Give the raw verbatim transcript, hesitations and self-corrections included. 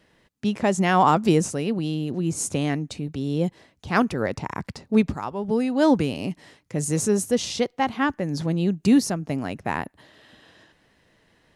because now obviously we we stand to be counterattacked. We probably will be, because this is the shit that happens when you do something like that.